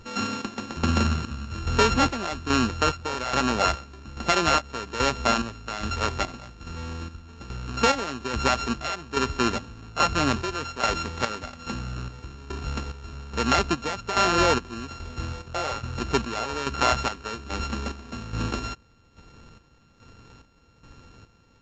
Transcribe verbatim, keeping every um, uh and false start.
There's nothing like being the first boat out on the water, heading out for a day of fun with friends or family. Sailing gives us an added bit of freedom, offering a bigger slice of paradise. It might be just down the road a piece, or it could be all the way across our great nation.